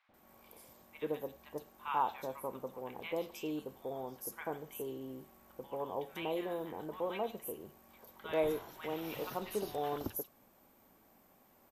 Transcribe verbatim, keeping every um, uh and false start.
bit of a departure from the Bourne Identity, the Bourne Supremacy, the Bourne Ultimatum, and the Bourne Legacy. Though, when it comes to the Bourne